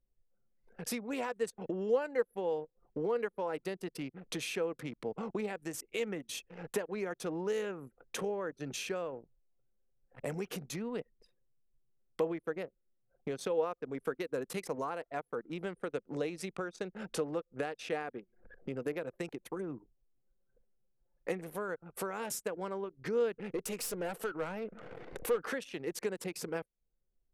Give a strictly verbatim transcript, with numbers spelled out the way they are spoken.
See, we have this wonderful, wonderful identity to show people. We have this image that we are to live towards and show. And we can do it. But we forget. You know, so often we forget that it takes a lot of effort, even for the lazy person, to look that shabby. You know, they got to think it through. And for, for us that want to look good, it takes some effort, right? For a Christian, it's going to take some effort.